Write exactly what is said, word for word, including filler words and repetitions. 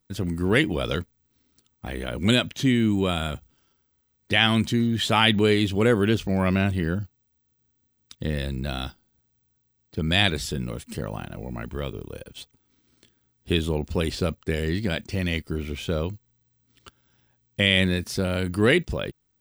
some great weather. I, I went up to, uh, down to, sideways, whatever it is from where I'm at here, and uh, to Madison, North Carolina, where my brother lives. His little place up there. He's got ten acres or so, and it's a great place.